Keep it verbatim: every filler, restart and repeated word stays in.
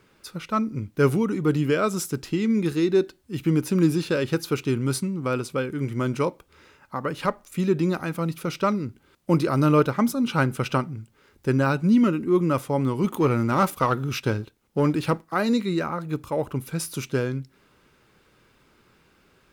verstanden. Da wurde über diverseste Themen geredet. Ich bin mir ziemlich sicher, ich hätte es verstehen müssen, weil es war ja irgendwie mein Job. Aber ich habe viele Dinge einfach nicht verstanden. Und die anderen Leute haben es anscheinend verstanden. Denn da hat niemand in irgendeiner Form eine Rück- oder eine Nachfrage gestellt. Und ich habe einige Jahre gebraucht, um festzustellen,